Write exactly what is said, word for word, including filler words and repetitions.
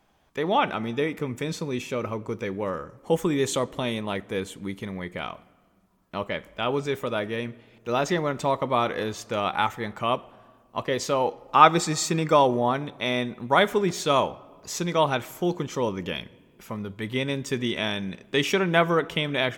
they won. I mean, they convincingly showed how good they were. Hopefully they start playing like this week in and week out. Okay, that was it for that game. The last game I'm going to talk about is the African Cup. Okay, so obviously Senegal won, and rightfully so. Senegal had full control of the game from the beginning to the end. They should have never came to